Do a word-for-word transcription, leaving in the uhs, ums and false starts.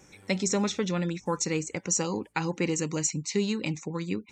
Thank you so much for joining me for today's episode. I hope it is a blessing to you and for you.